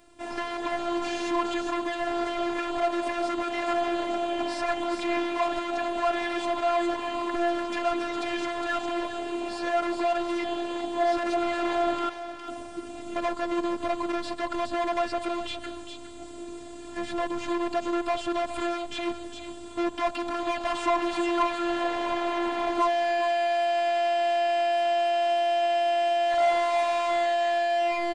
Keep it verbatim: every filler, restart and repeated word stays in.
Pelo caminho para poder se tocar a mais à frente. No final do jogo tá tudo passo na frente. O toque por mim tá sozinho.